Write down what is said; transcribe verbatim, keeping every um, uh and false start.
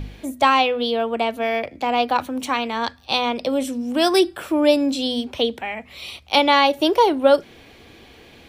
diary or whatever that I got from China, and it was really cringy paper, and I think I wrote